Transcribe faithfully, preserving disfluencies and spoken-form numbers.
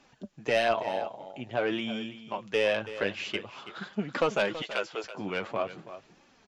there or inherently not there friendship because I actually transfer school very fast.